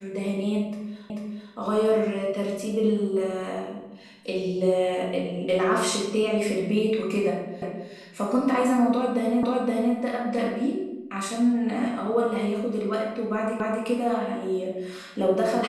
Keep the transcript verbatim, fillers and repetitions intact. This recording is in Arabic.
دهانات، أغيّر ترتيب ال ال ال العفش بتاعي في البيت وكده. فكنت عايزة موضوع الدهانات ده أبدأ بيه عشان هو اللي هياخد الوقت، وبعد بعد كده هي لو دخل